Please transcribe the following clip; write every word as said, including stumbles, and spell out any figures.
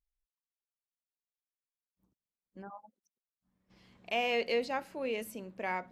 Não. É, eu já fui assim pra